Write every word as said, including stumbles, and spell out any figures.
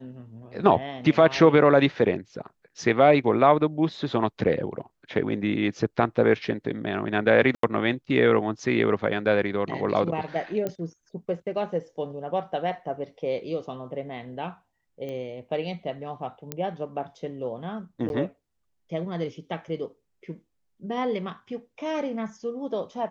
Mm, va Eh, No, ti bene, faccio dai. però la differenza. Se vai con l'autobus sono tre euro, cioè quindi il settanta per cento in meno, quindi andare e ritorno venti euro, con sei euro fai andata e ritorno con Eh, l'autobus. guarda, io su, su queste cose sfondo una porta aperta perché io sono tremenda. E praticamente abbiamo fatto un viaggio a Barcellona, Mhm. dove, che è una delle città, credo, più belle, ma più care in assoluto. Cioè,